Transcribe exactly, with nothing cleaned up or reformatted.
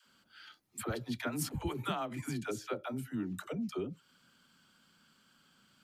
Vielleicht nicht ganz so nah, wie sich das anfühlen könnte.